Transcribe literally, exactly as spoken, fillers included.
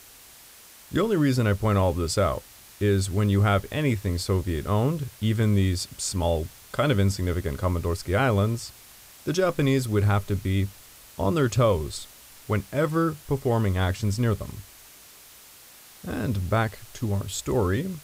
The only reason I point all of this out is when you have anything Soviet-owned, even these small, kind of insignificant Komodorsky Islands, the Japanese would have to be on their toes whenever performing actions near them. And back to our story.